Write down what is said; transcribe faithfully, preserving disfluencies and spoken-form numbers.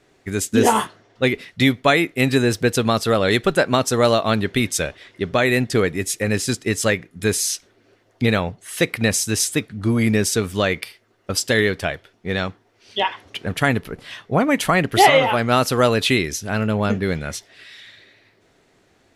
This, this, yeah. like, do you bite into this bits of mozzarella? Or you put that mozzarella on your pizza. You bite into it. It's and it's just it's like this, you know, thickness, this thick gooiness of like of stereotype. You know. Yeah. I'm trying to. Why am I trying to personify yeah, yeah. mozzarella cheese? I don't know why I'm doing this.